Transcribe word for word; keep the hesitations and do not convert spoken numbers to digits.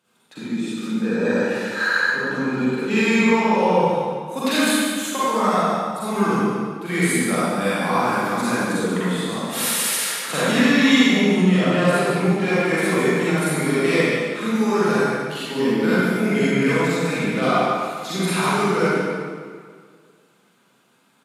드리고 싶은데 어떤 분들께 이거 호텔 숙박권 선물로 드리겠습니다. 네, 아 감사합니다. 자, 일이오구님 안녕하세요. 동국대학교에서 외국인 학생들에게 한국어를 가르치고 있는 홍윤경 선생입니다. 지금 사 급을